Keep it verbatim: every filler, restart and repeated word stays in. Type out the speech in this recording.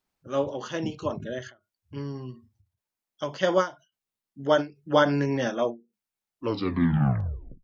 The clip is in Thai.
เราเอาแค่นี้ก่อนก็ได้ครับอืมเอาแค่ว่าวันวันหนึ่งเนี่ยเราเราจะดื่ม